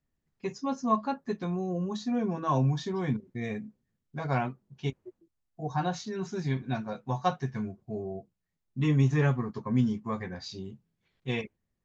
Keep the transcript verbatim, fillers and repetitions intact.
結末分かってても面白いものは面白いので、だから結局こう話の筋なんか分かっててもこう、レ・ミゼラブルとか見に行くわけだし、ええ